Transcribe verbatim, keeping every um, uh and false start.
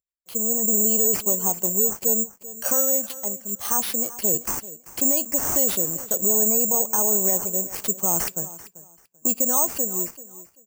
Community leaders will have the wisdom, courage, and compassion it takes to make decisions that will enable our residents to prosper. We can also use